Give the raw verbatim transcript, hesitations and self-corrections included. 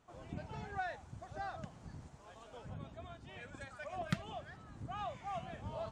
Let's go, Red! Push up! Come on, come on, G! Hey, who's that second? Go, go, go, man!